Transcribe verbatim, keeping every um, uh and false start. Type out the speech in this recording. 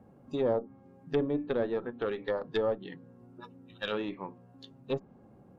de metralla retórica de Valle. El ingeniero dijo: